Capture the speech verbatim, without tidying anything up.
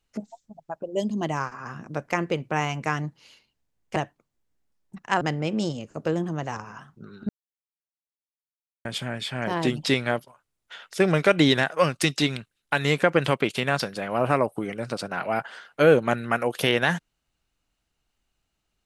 แบบเป็นเรื่องธรรมดาแบบการเปลี่ยนแปลงการแบบอ่ะมันไม่มีก็เป็นเรื่องธรรมดาอืมใช่ใช่ใช่จริงๆครับซึ่งมันก็ดีนะเออจริงๆอันนี้ก็เป็นทอปิกที่น่าสนใจว่าถ้าเราคุยกันเรื่องศาสนาว่าเออมันมันโอเคนะ